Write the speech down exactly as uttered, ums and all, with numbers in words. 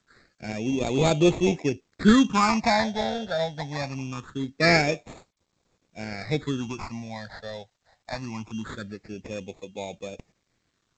Uh, we, uh, we had this week with two primetime games. I don't think we have any next week, but uh, hopefully we get some more so everyone can be subject to the terrible football. But